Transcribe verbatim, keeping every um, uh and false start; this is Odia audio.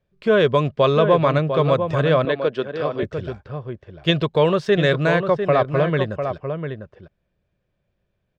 ଚାଲୁକ୍ୟ ଏବଂ ପଲ୍ଲବମାନଙ୍କ ମଧ୍ୟରେ ଅନେକ ଯୁଦ୍ଧ ହୋଇଥିଲା, କିନ୍ତୁ କୌଣସି ନିର୍ଣ୍ଣାୟକ ଫଳାଫଳ ମିଳିନଥିଲା।